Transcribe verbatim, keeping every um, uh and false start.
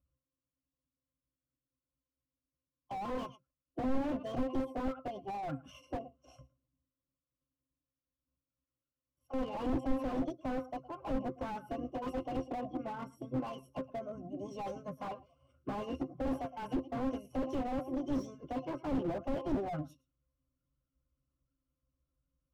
Olha, uma deles foi pegar. Olha, eu saí de casa, é como do carro, você não tem essa questão de mar assim, mas é porque eu não dirijo ainda, sabe? Mas eu fico pensando nas hipóteses, se eu tivesse dirigindo, o que é que eu faria? Eu quero ir longe.